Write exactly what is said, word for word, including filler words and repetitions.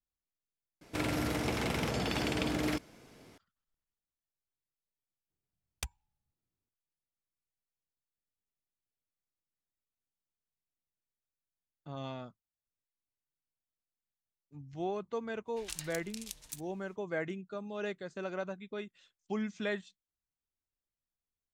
हाँ, वो तो मेरे को वेडिंग वो मेरे को वेडिंग कम और एक ऐसे लग रहा था कि कोई फुल फ्लेज